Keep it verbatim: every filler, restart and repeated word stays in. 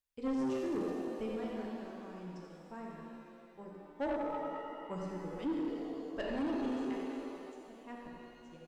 It is true, they might let her fly into the fire, or the hole, or through the window, but none of these accidents had happened yet.